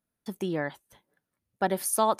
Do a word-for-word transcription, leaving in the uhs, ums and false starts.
of the earth. But if salt